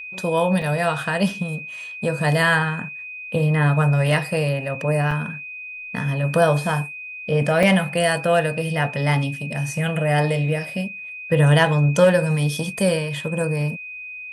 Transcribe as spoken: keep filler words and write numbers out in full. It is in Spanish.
To Go me la voy a bajar y, y ojalá, eh, nada, cuando viaje lo pueda, nada, lo pueda usar. Eh, todavía nos queda todo lo que es la planificación real del viaje, pero ahora con todo lo que me dijiste, yo creo que